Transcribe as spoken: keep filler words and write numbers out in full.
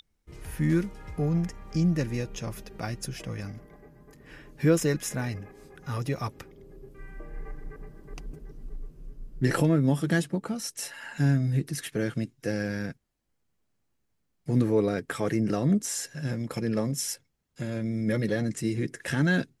für und in der Wirtschaft beizusteuern. Hör selbst rein. Audio ab. Willkommen im Machergeist-Podcast. Ähm, heute das Gespräch mit der äh, wundervollen Karin Lanz. Ähm, Karin Lanz, ähm, ja, wir lernen sie heute kennen